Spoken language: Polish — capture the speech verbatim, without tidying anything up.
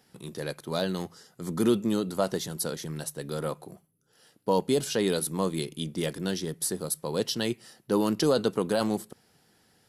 intelektualną w grudniu dwa tysiące osiemnastego roku. Po pierwszej rozmowie i diagnozie psychospołecznej dołączyła do programów